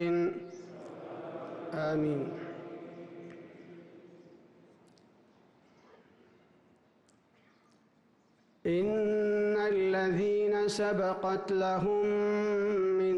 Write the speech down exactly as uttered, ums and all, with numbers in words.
آمين. إن الذين سبقت لهم من